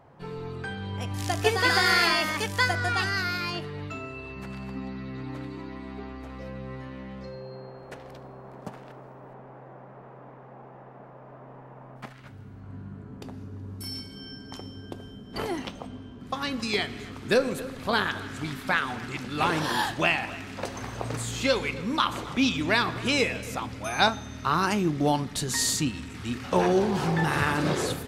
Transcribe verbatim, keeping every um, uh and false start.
Goodbye. Goodbye. Goodbye. Find the entrance. Those plans we found in Lionel's warehouse. The show it must be round here somewhere. I want to see the old man's